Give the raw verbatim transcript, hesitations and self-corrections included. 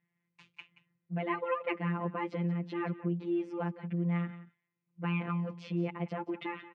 Balaguro daga Hawa Bajan na jihar Kogi zuwa Kaduna. Bayan an wuce a Jakuta